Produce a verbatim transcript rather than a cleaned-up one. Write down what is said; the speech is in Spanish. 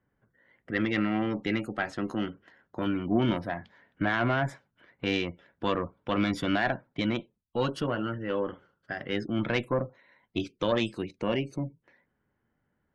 Créeme que no tiene comparación con, con ninguno. O sea, nada más eh, por, por mencionar, tiene ocho balones de oro. O sea, es un récord histórico, histórico.